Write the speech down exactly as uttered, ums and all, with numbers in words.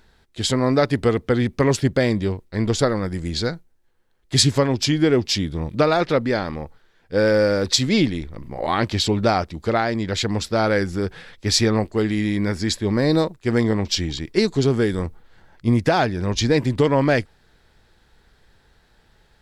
che sono andati per, per, per lo stipendio a indossare una divisa, che si fanno uccidere e uccidono. Dall'altra abbiamo eh, civili o anche soldati ucraini, lasciamo stare che siano quelli nazisti o meno, che vengono uccisi. E io cosa vedo in Italia, nell'Occidente, intorno a me?